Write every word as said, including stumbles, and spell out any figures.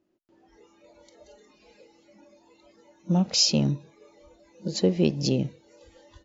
максим заведи